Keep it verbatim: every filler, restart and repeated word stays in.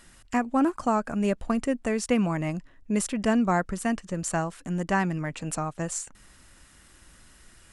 At one o'clock on the appointed Thursday morning, Mister Dunbar presented himself in the diamond merchant's office.